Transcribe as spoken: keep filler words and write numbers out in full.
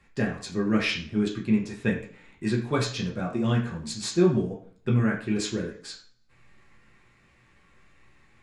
doubt of a Russian who is beginning to think is a question about the icons and still more, the miraculous relics.